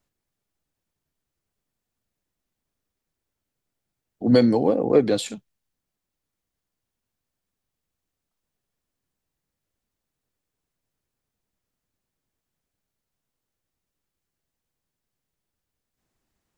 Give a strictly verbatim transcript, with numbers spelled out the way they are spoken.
Ou même, ouais, ouais, bien sûr.